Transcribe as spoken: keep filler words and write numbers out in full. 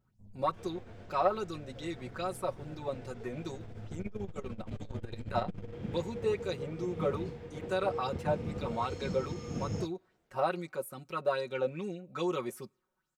ಮತ್ತು ಕಾಲದೊಂದಿಗೆ ವಿಕಾಸ ಹೊಂದುವಂಥದ್ದೆಂದು ಹಿಂದೂಗಳು ನಂಬುವುದರಿಂದ ಬಹುತೇಕ ಹಿಂದೂಗಳು ಇತರ ಆಧ್ಯಾತ್ಮಿಕ ಮಾರ್ಗಗಳು ಮತ್ತು ಧಾರ್ಮಿಕ ಸಂಪ್ರದಾಯಗಳನ್ನೂ ಗೌರವಿಸುತ್ತಾರೆ.